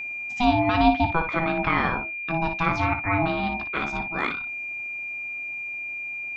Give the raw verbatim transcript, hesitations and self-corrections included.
Seeing many people come and go, and the desert remained as it was.